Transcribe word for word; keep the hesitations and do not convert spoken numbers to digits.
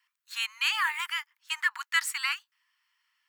என்னே அழகு இந்த புத்தர் சிலை!